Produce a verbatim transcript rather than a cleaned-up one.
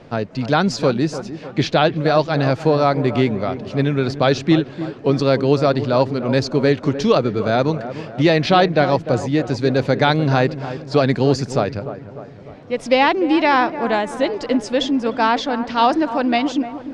die glanzvoll ist, gestalten wir auch eine hervorragende Gegenwart. Ich nenne nur das Beispiel unserer großartig laufenden UNESCO-Weltkulturerbe-Bewerbung, die ja entscheidend darauf basiert, dass wir in der Vergangenheit so eine große Zeit hatten. Jetzt werden wieder oder sind inzwischen sogar schon Tausende von Menschen